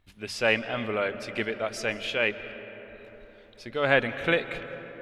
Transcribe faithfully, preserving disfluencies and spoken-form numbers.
the same envelope to give it that same shape. So go ahead and click